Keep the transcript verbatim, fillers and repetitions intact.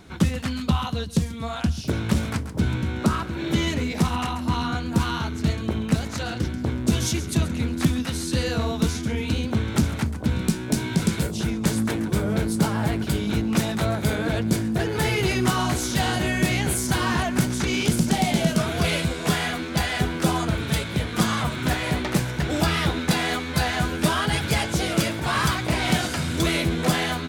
Didn't bother too much. Pop Minnie, ha ha, and hot in the touch. Till she took him to the silver stream. And she whispered words like he'd never heard, that made him all shudder inside. When she said, oh, wait, wham, bam, gonna make you my man. Wham, bam, bam, gonna get you if I can. Wig, wham.